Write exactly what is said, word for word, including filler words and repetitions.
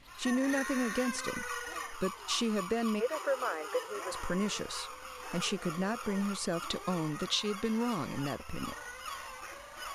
She knew nothing against him, but she had then made up her mind that he was pernicious, and she could not bring herself to own that she had been wrong in that opinion.